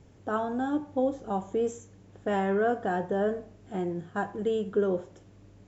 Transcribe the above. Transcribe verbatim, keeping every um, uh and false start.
Towner Post Office Farrer Garden and Hartley